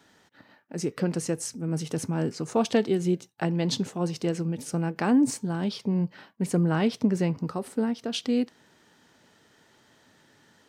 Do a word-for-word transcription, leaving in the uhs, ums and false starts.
Also ihr könnt das jetzt, wenn man sich das mal so vorstellt, ihr seht einen Menschen vor sich, der so mit so einer ganz leichten, mit so einem leichten gesenkten Kopf vielleicht da steht.